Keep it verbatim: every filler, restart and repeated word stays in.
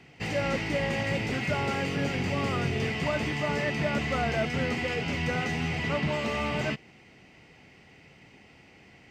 Okay, cause all I really wanted was to buy a cup, but a bouquet to come. I want